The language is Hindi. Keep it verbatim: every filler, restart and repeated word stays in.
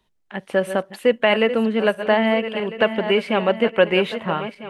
अच्छा, सबसे पहले तो मुझे लगता है कि उत्तर प्रदेश या मध्य प्रदेश था।